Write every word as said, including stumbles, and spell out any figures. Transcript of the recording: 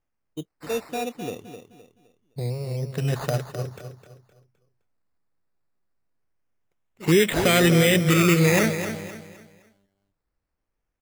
कितने सर पे हम्म इतने साल एक साल में दिल्ली में